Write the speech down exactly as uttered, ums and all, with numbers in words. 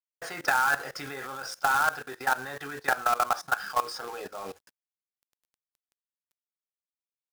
ei dad et i lefel ystad y buddiannau diwydiannol a masnachol sylweddol.